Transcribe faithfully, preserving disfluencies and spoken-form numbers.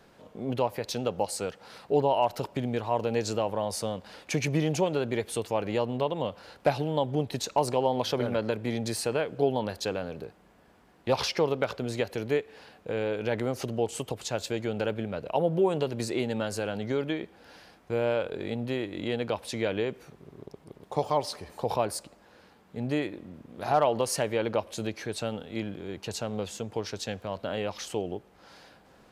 müdafiəçini də basır. O da artıq bilmir harada necə davransın. Çünki birinci oyunda da bir epizod var idi, yadındadırmı? Bəhlul'la Buntic az qala anlaşa bilmədilər birinci hissədə, qolla nəticələnirdi. Yaxşı ki, orada bəxtimiz gətirdi, rəqibin futbolçusu topu çərçivəyə göndərə bilmədi. Amma bu oyunda da biz eyni mənzərəni gördük və indi yeni qapıcı gəlib. Koxalski. Koxalski. İndi hər halda səviyyəli qapıcıdır. Keçən il, keçən mövsüm Polşa çempionatının ən yaxşısı olub.